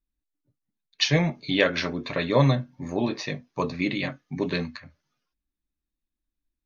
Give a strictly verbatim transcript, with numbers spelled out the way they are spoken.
Чим і як живуть райони, вулиці, подвір'я, будинки?